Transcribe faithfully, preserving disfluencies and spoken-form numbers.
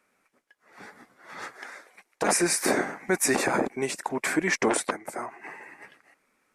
Das ist mit Sicherheit nicht gut für die Stoßdämpfer.